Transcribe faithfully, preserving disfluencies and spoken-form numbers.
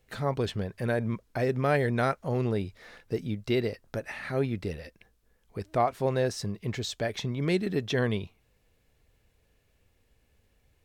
accomplishment. And I I admire not only that you did it, but how you did it with thoughtfulness and introspection. You made it a journey.